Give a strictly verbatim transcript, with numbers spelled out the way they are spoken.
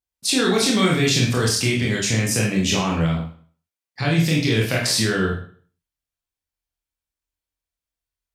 What's your, what's your motivation for escaping or transcending genre? How do you think it affects your